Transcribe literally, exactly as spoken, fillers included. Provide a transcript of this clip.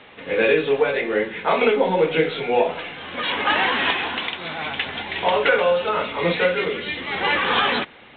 and that is a wedding ring. I'm going to go home and drink some water. All good all the time. I'm going to start doing this.